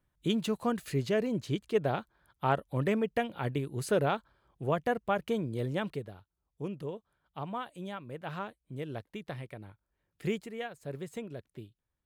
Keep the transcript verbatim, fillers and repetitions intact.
ᱤᱧ ᱡᱚᱠᱷᱚᱱ ᱯᱷᱨᱤᱡᱟᱨ ᱤᱧ ᱡᱷᱤᱡ ᱠᱮᱫᱟ ᱟᱨ ᱚᱸᱰᱮ ᱢᱤᱫᱴᱟᱝ ᱟᱹᱰᱤ ᱩᱥᱟᱹᱨᱟ ᱳᱣᱟᱴᱟᱨ ᱯᱟᱨᱠᱤᱧ ᱧᱮᱞᱧᱟᱢ ᱠᱮᱫᱟ ᱩᱱᱫᱚ ᱟᱢᱟᱜ ᱤᱧᱟᱹᱜ ᱢᱮᱫᱦᱟ ᱧᱮᱞ ᱞᱟᱹᱠᱛᱤ ᱛᱟᱦᱮᱸ ᱠᱟᱱᱟ ᱾ ᱯᱷᱨᱤᱡᱽ ᱨᱮᱭᱟᱜ ᱥᱟᱨᱵᱷᱤᱥᱤᱝ ᱞᱟᱹᱠᱛᱤ ᱾